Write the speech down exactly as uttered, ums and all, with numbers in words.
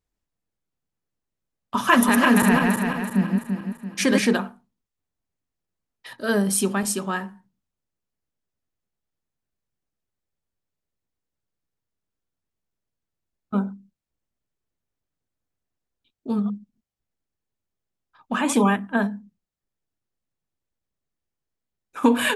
哦，汉菜，汉菜，嗯，是的，是的，呃，喜欢喜欢。嗯嗯，我还喜欢，嗯，